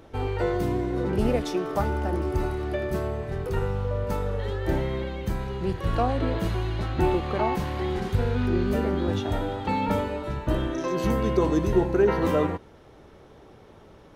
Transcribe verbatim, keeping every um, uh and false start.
Lire cinquanta lire. Vittorio Ducrot, lire duecento. Subito venivo preso dal